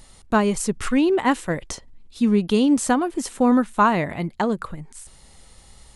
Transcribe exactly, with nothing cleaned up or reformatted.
By a supreme effort, he regained some of his former fire and eloquence.